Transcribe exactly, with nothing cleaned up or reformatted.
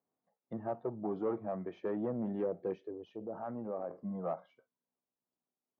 این حتی بزرگ هم بشه، یه میلیارد داشته باشه، به همین راحتی میبخشه.